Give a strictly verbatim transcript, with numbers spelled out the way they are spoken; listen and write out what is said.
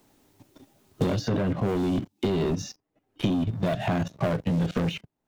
Blessed and holy is he that hath part in the first